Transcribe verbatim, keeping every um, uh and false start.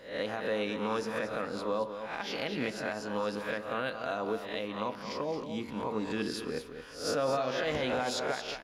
They have a noise effect on it as well. Actually, any mixer has a noise effect on it. Uh, with a knob control, you can probably do this with. So uh, I'll show you how you guys scratch